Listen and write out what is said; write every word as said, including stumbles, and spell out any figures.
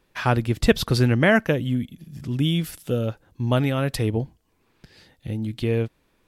how to give tips. Because in America, you leave the money on a table and you give